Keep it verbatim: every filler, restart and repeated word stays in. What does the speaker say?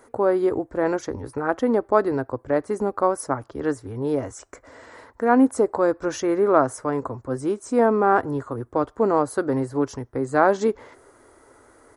koje je u prenošenju značenja podjednako precizno kao svaki razvijeni jezik. Granice koje je proširila svojim kompozicijama, njihovi potpuno osobeni zvučni pejzaži